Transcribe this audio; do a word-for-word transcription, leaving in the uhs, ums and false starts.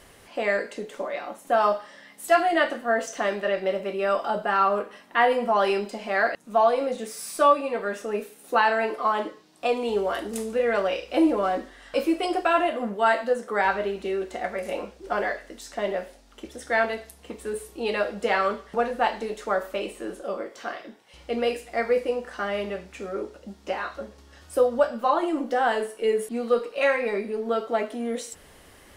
hair tutorial. So it's definitely not the first time that I've made a video about adding volume to hair. Volume is just so universally flattering on anyone, literally anyone. If you think about it, what does gravity do to everything on Earth? It just kind of keeps us grounded, keeps us, you know, down. What does that do to our faces over time? It makes everything kind of droop down. So what volume does is you look airier, you look like you're